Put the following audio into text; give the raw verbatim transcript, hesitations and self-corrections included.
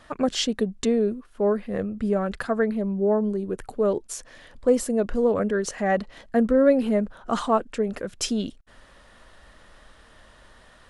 Not much she could do for him beyond covering him warmly with quilts, placing a pillow under his head, and brewing him a hot drink of tea.